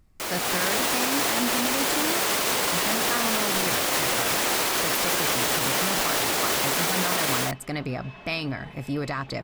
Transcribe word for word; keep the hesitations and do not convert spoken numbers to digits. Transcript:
The third thing I'm committed to is going to sound a little weird, but stick with me because it's no part of the plot. This is another one that's going to be a banger if you adapt it.